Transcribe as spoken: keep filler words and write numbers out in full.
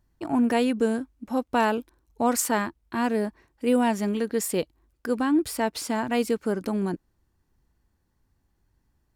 अनगायैबो भ'पाल, अरछा आरो रेवाजों लोगोसे गोबां फिसा फिसा रायजोफोर दंमोन।